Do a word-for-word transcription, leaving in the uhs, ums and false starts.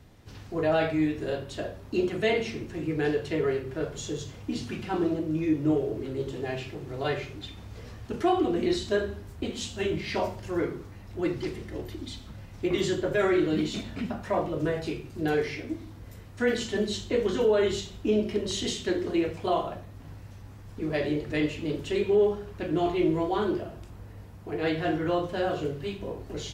would argue that uh, intervention for humanitarian purposes is becoming a new norm in international relations. The problem is that it's been shot through with difficulties. It is at the very least a problematic notion. For instance, it was always inconsistently applied. You had intervention in Timor, but not in Rwanda, when eight hundred odd thousand people were